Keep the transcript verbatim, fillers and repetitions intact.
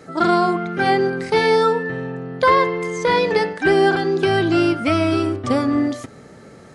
Rood en geel, dat zijn de kleuren, jullie weten.